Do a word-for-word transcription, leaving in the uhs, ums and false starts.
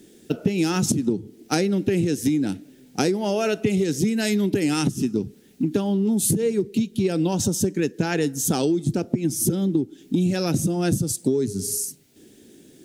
tem ácido, aí não tem resina. Aí uma hora tem resina, aí não tem ácido. Então, não sei o que, que a nossa secretária de saúde está pensando em relação a essas coisas.